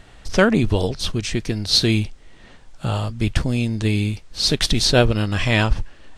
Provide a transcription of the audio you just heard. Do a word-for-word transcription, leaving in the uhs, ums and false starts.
thirty volts, which you can see uh, between the sixty-seven and a half